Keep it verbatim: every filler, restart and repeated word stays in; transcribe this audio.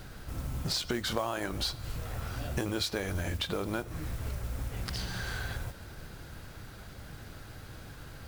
This speaks volumes in this day and age, doesn't it?